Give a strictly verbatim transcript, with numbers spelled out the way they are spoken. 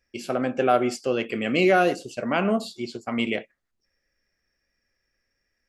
y solamente la ha visto de que mi amiga y sus hermanos y su familia.